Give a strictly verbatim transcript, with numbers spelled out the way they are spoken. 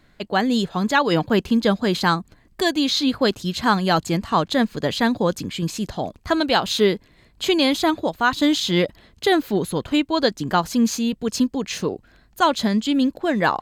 管理皇家委员会听证会上，各地市议会提倡要检讨政府的山火警讯系统。他们表示，去年山火发生时，政府所推播的警告信息不清不楚，造成居民困扰，